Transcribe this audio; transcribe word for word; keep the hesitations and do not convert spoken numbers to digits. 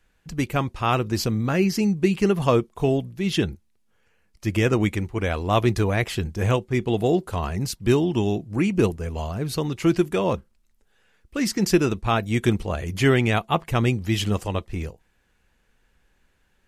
to become part of this amazing beacon of hope called Vision. Together we can put our love into action to help people of all kinds build or rebuild their lives on the truth of God. Please consider the part you can play during our upcoming Vision-a-thon appeal.